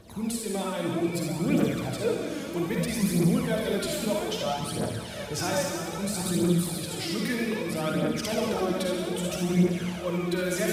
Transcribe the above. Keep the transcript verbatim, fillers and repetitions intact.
Kunst immer einen hohen Symbolwert hatte und mit diesem Symbolwert relativ viel auch entstanden ist. Das heißt, Kunst hat sich zu schmücken und seine Stellung damit zu tun und äh, sehr